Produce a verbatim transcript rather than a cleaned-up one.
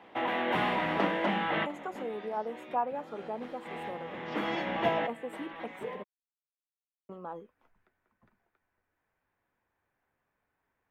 Esto se debió a descargas orgánicas de cerdo, es decir, excrementos de animal.